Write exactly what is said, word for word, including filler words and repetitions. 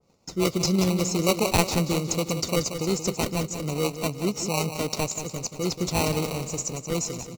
We are continuing to see local action being taken towards police departments in the wake of weeks-long protests against police brutality and systemic racism.